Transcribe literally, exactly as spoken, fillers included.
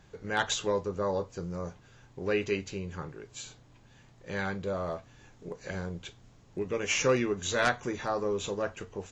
Maxwell developed in the late eighteen hundreds. And, uh, and we're going to show you exactly how those electrical